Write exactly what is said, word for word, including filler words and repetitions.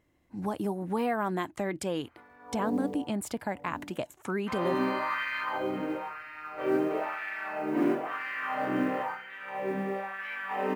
what you'll wear on that third date. Download the Instacart app to get free delivery.